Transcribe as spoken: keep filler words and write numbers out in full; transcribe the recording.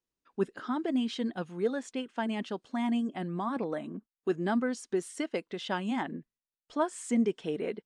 With a combination of real estate financial planning and modeling with numbers specific to Cheyenne, plus syndicated,